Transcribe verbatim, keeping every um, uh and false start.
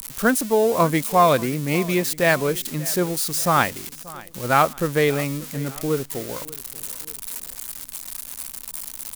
The principle of equality may be established in civil society without prevailing in the political world.